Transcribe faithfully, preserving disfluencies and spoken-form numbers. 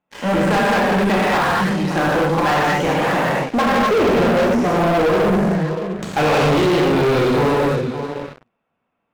Ça, ça peut faire partie du syndrome traumatique après. Marqué dans le... Alors, il y a